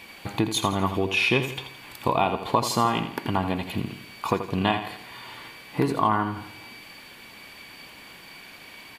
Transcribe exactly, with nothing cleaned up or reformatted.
So I'm going to hold shift, it'll add a plus sign, and I'm going to click the neck, his arm,